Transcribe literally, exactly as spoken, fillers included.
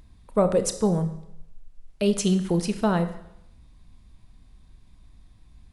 Robert born eighteen forty-five.